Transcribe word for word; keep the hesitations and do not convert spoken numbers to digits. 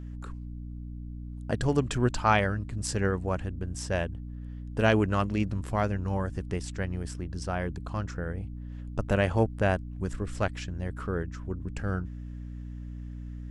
I told them to retire and consider of what had been said, that I would not lead them farther north if they strenuously desired the contrary, but that I hoped that, with reflection, their courage would return.